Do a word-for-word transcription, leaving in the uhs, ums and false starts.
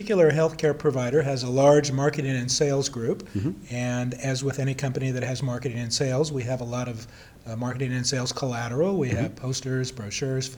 particular healthcare provider has a large marketing and sales group, mm-hmm. and as with any company that has marketing and sales, we have a lot of uh, marketing and sales collateral. We mm-hmm. have posters, brochures,